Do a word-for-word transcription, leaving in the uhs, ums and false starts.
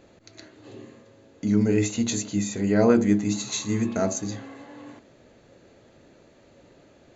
юмористические сериалы две тысячи девятнадцать